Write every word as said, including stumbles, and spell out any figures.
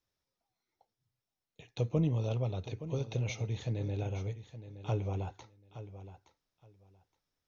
El topónimo de Albalate puede tener su origen en el árabe "al-balat".